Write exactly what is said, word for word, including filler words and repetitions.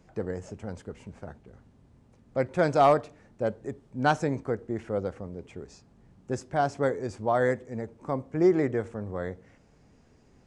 activates the transcription factor. But it turns out that it, nothing could be further from the truth. This pathway is wired in a completely different way.